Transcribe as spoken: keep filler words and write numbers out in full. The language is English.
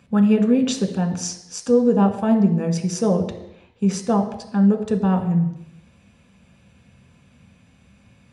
When he had reached the fence, still without finding those he sought, he stopped and looked about him.